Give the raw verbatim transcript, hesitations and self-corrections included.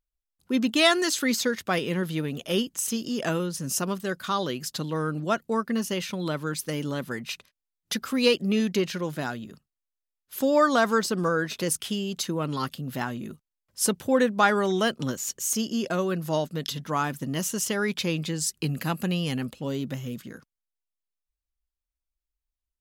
We began this research by interviewing eight C E Os and some of their colleagues to learn what organizational levers they leveraged to create new digital value. Four levers emerged as key to unlocking value, supported by relentless C E O involvement to drive the necessary changes in company and employee behavior.